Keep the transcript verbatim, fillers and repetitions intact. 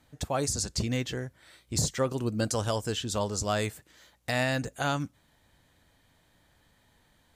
twice as a teenager. He struggled with mental health issues all his life. And um,